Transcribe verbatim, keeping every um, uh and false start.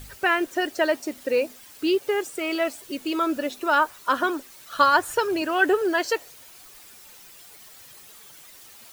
पैन्थर् चलच्चित्रे Peter sellers इतीमं दृष्ट्वा अहं हासं निरोढुं न शक्